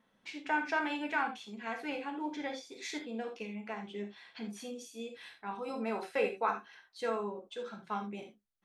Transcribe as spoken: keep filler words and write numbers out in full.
是专专门一个这样的平台，所以他录制的视视频都给人感觉很清晰，然后又没有废话，就就很方便。